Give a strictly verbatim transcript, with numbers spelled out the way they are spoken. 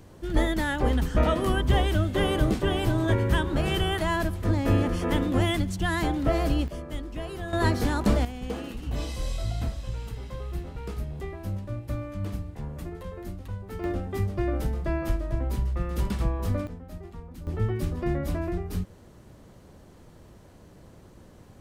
Then I went, oh, dreidel, dreidel, dreidel, I made it out of clay. And when it's dry and ready, then dreidel I shall play.